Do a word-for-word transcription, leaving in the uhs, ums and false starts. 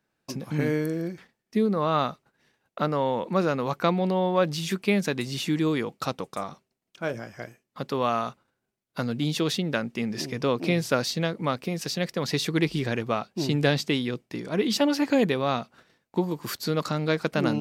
ですね。へー。っていうのはあのまずあの若者は自主検査で自主療養かとか、はいはいはい、あとはあの臨床診断っていうんですけど、うん、検査しな、まあ、検査しなくても接触歴があれば診断していいよっていう、うん、あれ医者の世界ではごくごく普通の考え方なん